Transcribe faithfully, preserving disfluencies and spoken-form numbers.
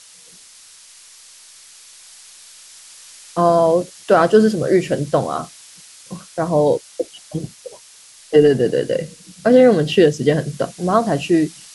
哦，对啊，就是什么玉泉洞啊，然后对对对对对，而且因为我们去的时间很短，我们好像才去